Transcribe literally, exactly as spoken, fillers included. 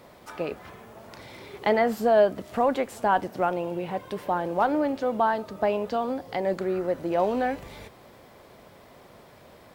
landscape. And as uh, the project started running, we had to find one wind turbine to paint on and agree with the owner.